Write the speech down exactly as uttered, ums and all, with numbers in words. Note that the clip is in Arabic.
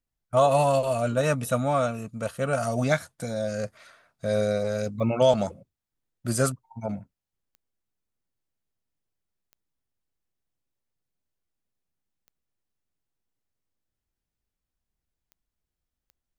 اه اه آه، اللي هي بيسموها باخرة او يخت آه آه بانوراما. بزاز بانوراما.